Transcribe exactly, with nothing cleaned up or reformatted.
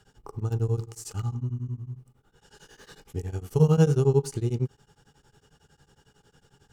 Komm mal nur zusammen, wer vor so leben.